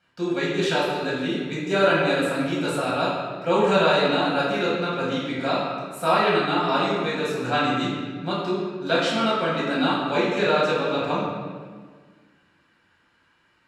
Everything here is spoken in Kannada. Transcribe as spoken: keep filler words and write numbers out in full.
ತು ವೈದ್ಯಶಾಸ್ತ್ರದಲ್ಲಿ ವಿದ್ಯಾರಣ್ಯರ ಸಂಗೀತಸಾರ, ಪ್ರೌಢರಾಯನ ರತಿರತ್ನ ಪ್ರದೀಪಿಕಾ, ಸಾಯಣನ ಆಯುರ್ವೇದ ಸುಧಾನಿಧಿ ಮತ್ತು ಲಕ್ಷ್ಮಣ ಪಂಡಿತನ ವೈದ್ಯರಾಜವಲ್ಲಭಂ